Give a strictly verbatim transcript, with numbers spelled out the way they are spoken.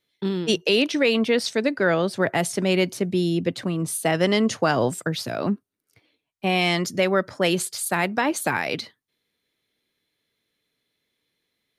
Mm. The age ranges for the girls were estimated to be between seven and twelve or so. And they were placed side by side.